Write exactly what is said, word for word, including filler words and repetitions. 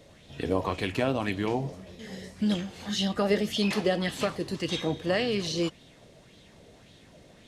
Il y avait encore quelqu'un dans les bureaux? Non, j'ai encore vérifié une toute dernière fois que tout était complet et j'ai...